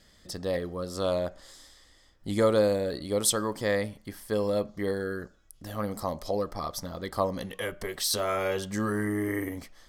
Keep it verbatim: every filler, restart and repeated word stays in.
today was uh, you go to you go to Circle K, you fill up your, they don't even call them Polar Pops now, they call them an epic size drink.